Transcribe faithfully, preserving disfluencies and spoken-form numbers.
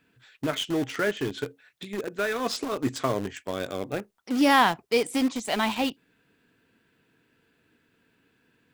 national treasures. Do you? They are slightly tarnished by it, aren't they? Yeah, it's interesting, and I hate